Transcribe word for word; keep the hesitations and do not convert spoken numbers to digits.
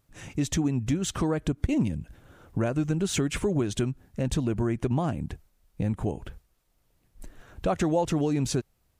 is to induce correct opinion rather than to search for wisdom and to liberate the mind." End quote. Doctor Walter Williams says,